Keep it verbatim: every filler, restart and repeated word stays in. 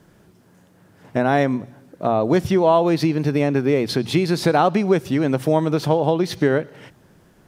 And I am uh, with you always, even to the end of the age. So Jesus said, I'll be with you in the form of this Holy Spirit.